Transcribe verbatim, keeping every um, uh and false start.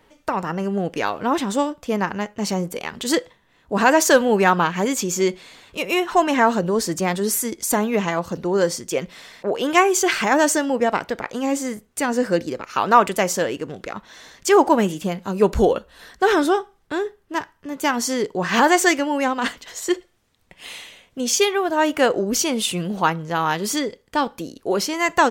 到达那个目标，然后想说天哪，那那现在是怎样？就是我还要再设目标吗？还是其实因为因为后面还有很多时间啊，就是四三月还有很多的时间，我应该是还要再设目标吧，对吧？应该是这样是合理的吧？好，那我就再设了一个目标，结果过没几天啊又破了，那我想说嗯，那那这样是我还要再设一个目标吗？就是你陷入到一个无限循环，你知道吗？就是到底我现在到